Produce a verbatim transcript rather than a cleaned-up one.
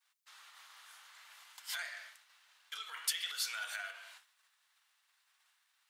Hey, you look ridiculous in that hat.